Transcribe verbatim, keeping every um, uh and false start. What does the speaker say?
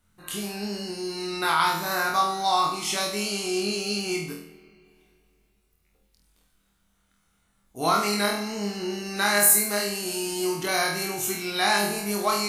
ولكن عذاب الله شديد. ومن الناس من يجادل في الله بغير